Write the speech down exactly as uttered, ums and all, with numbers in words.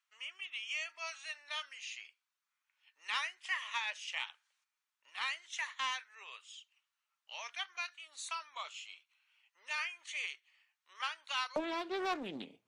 میمیری، یه بار زنده میشی، نه اینکه هر شب، نه اینکه هر روز. آدم باید انسان باشی، نه اینکه من قبول ندارم اینی